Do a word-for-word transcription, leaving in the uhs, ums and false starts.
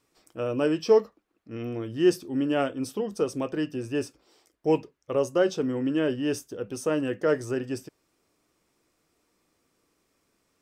новичок, есть у меня инструкция, смотрите, здесь под раздачами у меня есть описание, как зарегистрировать.